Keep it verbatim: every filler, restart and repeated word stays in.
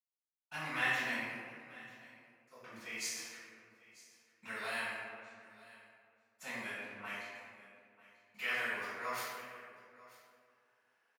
I'm imagining open-faced Nerlan thing that might gather with rough